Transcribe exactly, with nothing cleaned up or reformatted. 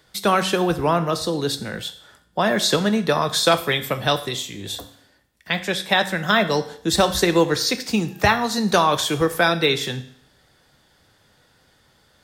Star Show with Ron Russell listeners. Why are so many dogs suffering from health issues? Actress Katherine Heigl, who's helped save over sixteen thousand dogs through her foundation,